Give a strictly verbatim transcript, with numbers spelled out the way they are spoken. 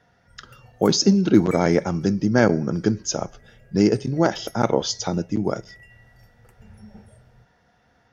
Oes unrhyw rai am fynd i mewn yn gyntaf, neu ydy'n well aros tan y diwedd?